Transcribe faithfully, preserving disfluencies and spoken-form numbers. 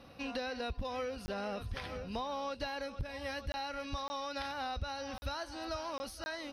دل پرزخم، ما در پی درمان ابوالفضل حسین